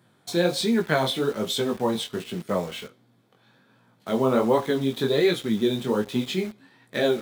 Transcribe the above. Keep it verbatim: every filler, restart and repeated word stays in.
As Senior Pastor of Center Points Christian Fellowship. I want to welcome you today as we get into our teaching, and